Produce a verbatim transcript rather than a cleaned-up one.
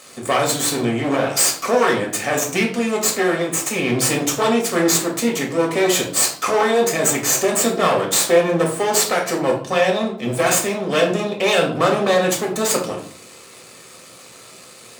advisors in the U S Corient has deeply experienced teams in twenty-three strategic locations. Corient has extensive knowledge spanning the full spectrum of planning, investing, lending, and money management discipline.